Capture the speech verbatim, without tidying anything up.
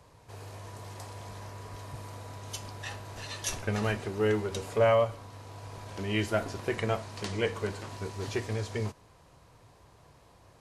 I'm going to make a roux with the flour. I'm going to use that to thicken up the liquid that the chicken has been.